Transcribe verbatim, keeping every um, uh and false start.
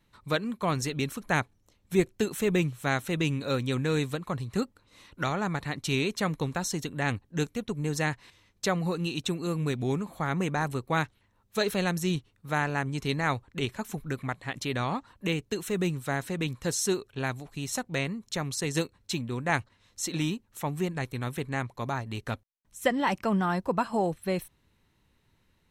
vẫn còn diễn biến phức tạp. Việc tự phê bình và phê bình ở nhiều nơi vẫn còn hình thức. Đó là mặt hạn chế trong công tác xây dựng Đảng được tiếp tục nêu ra trong Hội nghị Trung ương mười bốn khóa mười ba vừa qua. Vậy phải làm gì và làm như thế nào để khắc phục được mặt hạn chế đó, để tự phê bình và phê bình thật sự là vũ khí sắc bén trong xây dựng chỉnh đốn Đảng? Sĩ Lý, phóng viên Đài Tiếng nói Việt Nam có bài đề cập. Dẫn lại câu nói của Bác Hồ về